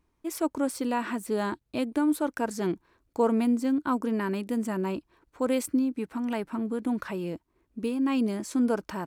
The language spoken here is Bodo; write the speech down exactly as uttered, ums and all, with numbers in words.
बे चख्रसिला हाजोआ एकदम सरखारजों, गरमेन्टजों आवग्रिनानै दोनजानाय फरेस्टनि बिफां लाइफांबो दंखायो, बे नायनो सुन्दरथार।